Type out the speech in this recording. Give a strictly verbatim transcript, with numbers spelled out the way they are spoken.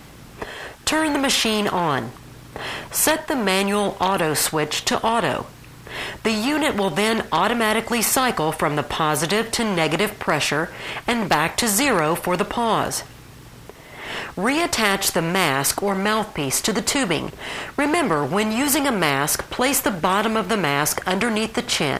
Turn the machine on. Set the manual auto switch to auto. The unit will then automatically cycle from the positive to negative pressure and back to zero for the pause. Reattach the mask or mouthpiece to the tubing. Remember, when using a mask, place the bottom of the mask underneath the chin